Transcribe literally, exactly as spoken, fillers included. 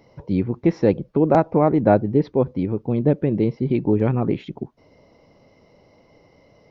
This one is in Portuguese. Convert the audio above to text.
que segue toda a atualidade desportiva com independência e rigor jornalístico.